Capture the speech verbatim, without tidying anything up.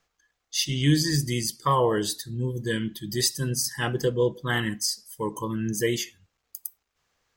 She uses these powers to move them to distant habitable planets for colonization.